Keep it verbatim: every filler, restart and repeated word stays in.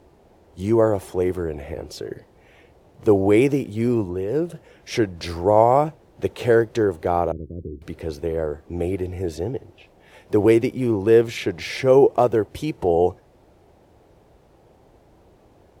You are a flavor enhancer. The way that you live should draw the character of God out of others because they are made in his image. The way that you live should show other people